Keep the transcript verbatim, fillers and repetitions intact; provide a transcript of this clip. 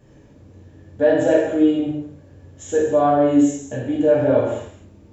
Benzac Cream, Sigvaris, and Vitahealth.